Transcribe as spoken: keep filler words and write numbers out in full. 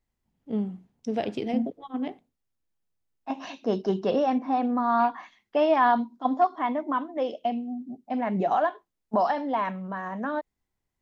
Ừm, như vậy chị thấy Ừm. cũng ngon đấy. Ê, chị chị chỉ em thêm ờ, cái ờ, công thức pha nước mắm đi, em em làm dở lắm. Bữa em làm mà nó